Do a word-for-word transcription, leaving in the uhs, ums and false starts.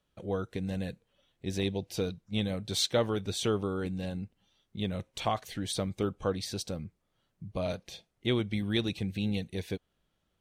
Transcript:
network, and then it is able to, you know, discover the server and then, you know, talk through some third-party system. But it would be really convenient if it